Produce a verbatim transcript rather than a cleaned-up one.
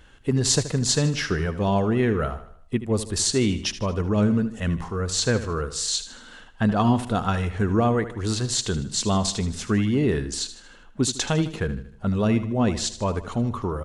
In the second century of our era, it was besieged by the Roman Emperor Severus, and after a heroic resistance lasting three years, was taken and laid waste by the conqueror